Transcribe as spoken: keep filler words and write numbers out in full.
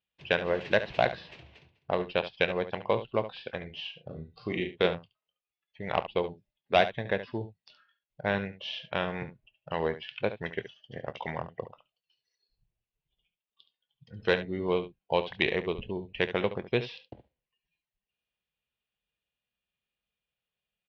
generate lag spikes, I will just generate some ghost blocks and um, free the thing up so light can get through. And um, oh wait, let me give me a command block. And then we will also be able to take a look at this.